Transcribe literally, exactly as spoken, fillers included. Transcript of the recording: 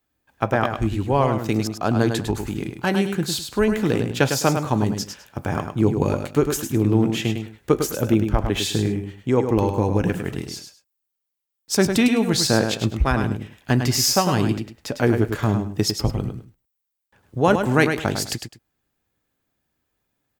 about who you are and things are notable for you. And you can sprinkle in just some comments about your work, books that you're launching, books that are being published soon, your blog or whatever it is. So do your research and planning and decide to overcome this problem. One great place to